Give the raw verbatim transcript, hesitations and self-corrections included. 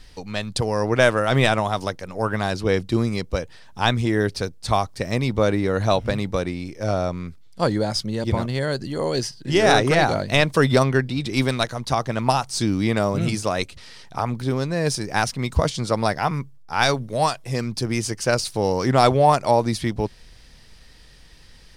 mentor or whatever. I mean, I don't have like an organized way of doing it, but I'm here to talk to anybody or help anybody. Um, oh, you asked me up you know. on here. You're always yeah, you're a yeah. guy. And for younger D J, even like I'm talking to Matsu, you know, and mm. he's like, I'm doing this, asking me questions. I'm like, I'm, I want him to be successful. You know, I want all these people